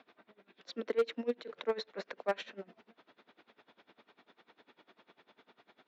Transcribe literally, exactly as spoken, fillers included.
смотреть мультик трое из простоквашино